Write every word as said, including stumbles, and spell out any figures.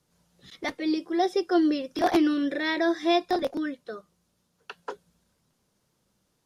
La película se convirtió en un raro objeto de culto.